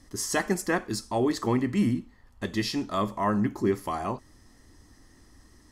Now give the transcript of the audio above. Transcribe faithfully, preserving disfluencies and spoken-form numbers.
The second step is always going to be addition of our nucleophile.